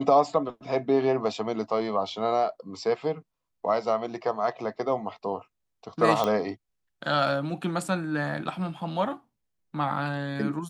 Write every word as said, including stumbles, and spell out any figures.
انت اصلا بتحب ايه غير بشاميل؟ طيب عشان انا مسافر وعايز اعمل لي كام اكله كده ومحتار، تقترح عليا ماشي. ايه؟ آه ممكن مثلا لحمة محمرة مع ال- رز